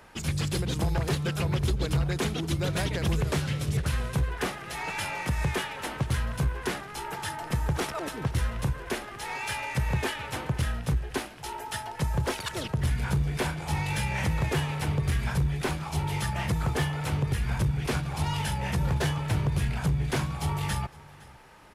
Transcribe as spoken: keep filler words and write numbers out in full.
Just give me just one more hit, they're coming through, and now they do do that back and forth.